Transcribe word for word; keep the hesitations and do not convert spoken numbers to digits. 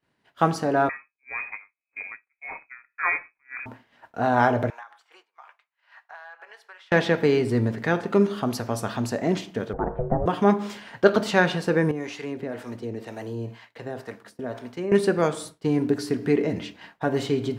خمسة آلاف على برنامج ثري دي مارك. بالنسبة للشاشة فهي زي ما ذكرت لكم خمسة فاصلة خمسة إنش، تعتبر ضخمة. دقة الشاشة سبعمية وعشرين في ألف ومئتين وثمانين، كثافة البكسلات مئتين وسبعة وستين بكسل بير إنش، هذا شيء جدا